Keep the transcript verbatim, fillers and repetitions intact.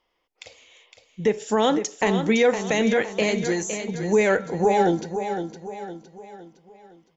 The front, the front and rear and fender rear edges, edges were rolled. rolled, rolled, rolled, rolled.